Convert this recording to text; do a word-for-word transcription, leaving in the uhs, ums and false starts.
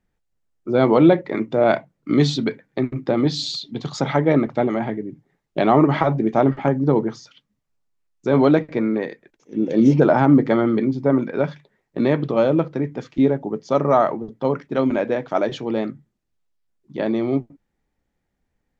زي ما بقول لك، انت مش ب... انت مش بتخسر حاجه انك تتعلم اي حاجه جديده. يعني عمر ما حد بيتعلم حاجه جديده وهو بيخسر. زي ما بقول لك ان ال- الميزه الاهم كمان من ان انت تعمل دخل، ان هي بتغير لك طريقه تفكيرك وبتسرع وبتطور كتير قوي من ادائك على اي شغلانه. يعني